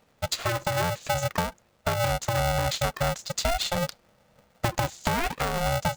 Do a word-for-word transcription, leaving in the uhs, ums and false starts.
which has no physical or mental or emotional constitution. But the third element